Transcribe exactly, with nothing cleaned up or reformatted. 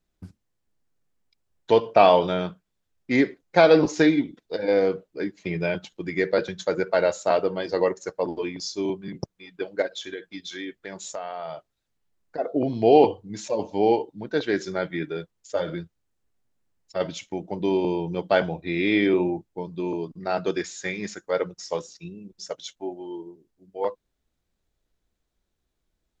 Total, né? E, cara, eu não sei, é, enfim, né? Tipo, liguei pra gente fazer palhaçada, mas agora que você falou isso, me, me deu um gatilho aqui de pensar. Cara, o humor me salvou muitas vezes na vida, sabe? Sabe, tipo, quando meu pai morreu, quando na adolescência, que eu era muito sozinho, sabe? Tipo, o humor